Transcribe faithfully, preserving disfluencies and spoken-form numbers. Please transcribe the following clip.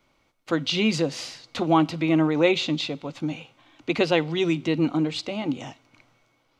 for Jesus to want to be in a relationship with me because I really didn't understand yet.